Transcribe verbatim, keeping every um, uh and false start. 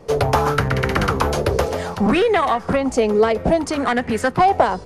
We know of printing like printing on a piece of paper.